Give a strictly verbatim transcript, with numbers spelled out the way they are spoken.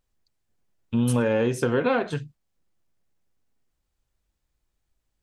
Hum, é, isso é verdade.